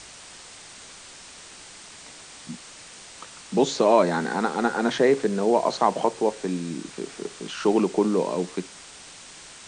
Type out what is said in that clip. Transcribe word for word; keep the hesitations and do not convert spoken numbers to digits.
بص اه يعني انا انا انا شايف ان هو اصعب خطوه في ال- في في- في الشغل كله او في